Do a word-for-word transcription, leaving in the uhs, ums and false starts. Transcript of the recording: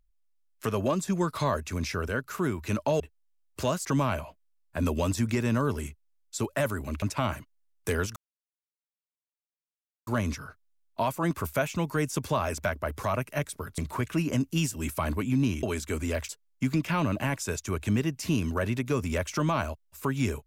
For the ones who work hard to ensure their crew can all plus extra mile, and the ones who get in early so everyone can time. There's Grainger, offering professional-grade supplies backed by product experts and quickly and easily find what you need. Always go the extra. You can count on access to a committed team ready to go the extra mile for you.